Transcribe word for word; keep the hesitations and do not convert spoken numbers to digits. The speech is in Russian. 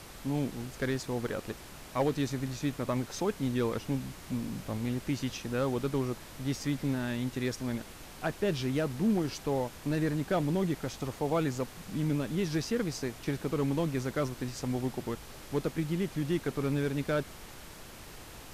ну, скорее всего, вряд ли. А вот если ты действительно там их сотни делаешь, ну, там, или тысячи, да, вот это уже действительно интересный момент. Опять же, я думаю, что наверняка многих оштрафовали за именно... Есть же сервисы, через которые многие заказывают эти самовыкупы. Вот определить людей, которые наверняка